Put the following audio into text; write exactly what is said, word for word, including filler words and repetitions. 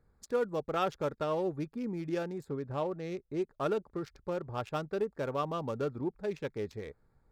Registered વપરાશકર્તાઓ વિકિમીડિયાની સુવિધાઓને એક અલગ પૃષ્ઠ પર ભાષાંતરિત કરવામાં મદદરૂપ થઈ શકે છે.